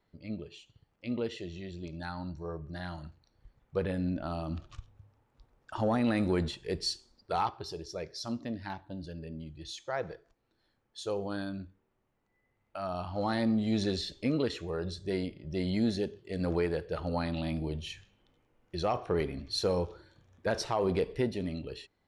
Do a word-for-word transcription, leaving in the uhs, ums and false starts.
English. English is usually noun, verb, noun. But in um, Hawaiian language, it's the opposite. It's like something happens and then you describe it. So when uh, Hawaiian uses English words, they, they use it in the way that the Hawaiian language is operating. So that's how we get pidgin English.